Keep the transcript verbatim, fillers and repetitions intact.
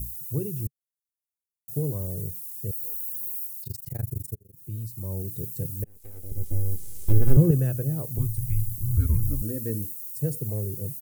What did you pull on to help you just tap into that beast mode to, to map out everything? And not only map it out, but to be literally a living testimony of